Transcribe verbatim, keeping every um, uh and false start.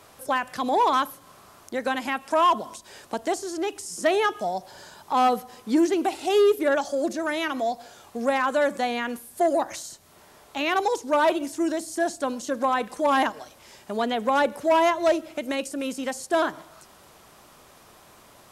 flap come off, you're going to have problems. But this is an example of using behavior to hold your animal rather than force. Animals riding through this system should ride quietly. And when they ride quietly, it makes them easy to stun.